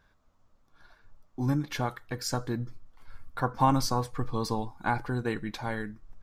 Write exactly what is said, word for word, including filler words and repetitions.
Linichuk accepted Karponosov's proposal after they retired.